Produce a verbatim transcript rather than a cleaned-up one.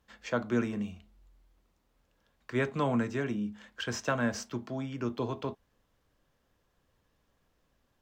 však byl jiný. Květnou nedělí křesťané vstupují do tohoto